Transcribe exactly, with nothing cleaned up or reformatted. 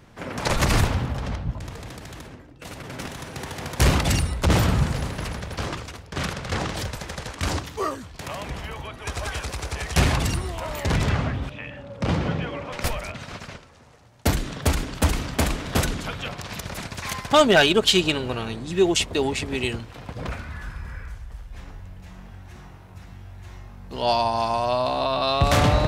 처음이야 이렇게 이기는구나. 이백오십 대 오십일이는. 와.